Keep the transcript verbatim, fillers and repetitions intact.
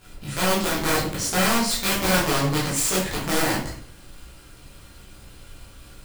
You find your way up a star-scraped level with a secret word.